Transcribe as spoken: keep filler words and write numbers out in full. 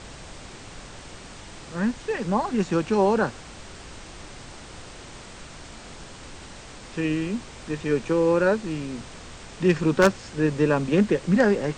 No, dieciocho horas. Sí, dieciocho horas y disfrutas de, del ambiente. Mira,